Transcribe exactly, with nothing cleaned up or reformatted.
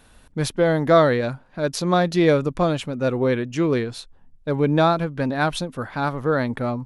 Miss Berengaria had some idea of the punishment that awaited Julius, and would not have been absent for half of her income,